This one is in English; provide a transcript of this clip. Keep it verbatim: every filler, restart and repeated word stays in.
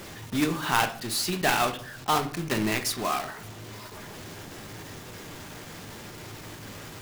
You had to sit out until the next war.